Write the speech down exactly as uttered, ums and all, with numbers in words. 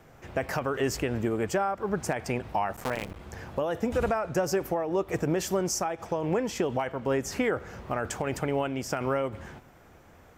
that cover is going to do a good job of protecting our frame. Well, I think that about does it for our look at the Michelin Cyclone windshield wiper blades here on our twenty twenty-one Nissan Rogue.